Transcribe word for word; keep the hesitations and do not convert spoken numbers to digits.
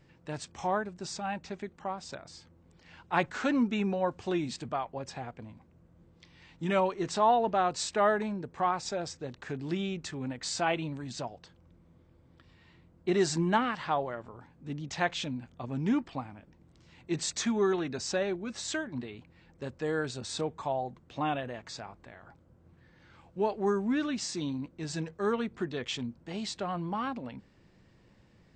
That's part of the scientific process. I couldn't be more pleased about what's happening. You know, it's all about starting the process that could lead to an exciting result. It is not, however, the detection of a new planet. It's too early to say with certainty that there's a so-called Planet X out there. What we're really seeing is an early prediction based on modeling.